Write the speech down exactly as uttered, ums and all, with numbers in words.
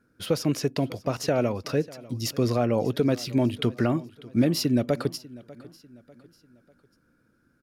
soixante-sept ans pour partir à la retraite, il disposera alors automatiquement du taux plein, même s'il n'a pas cotisé.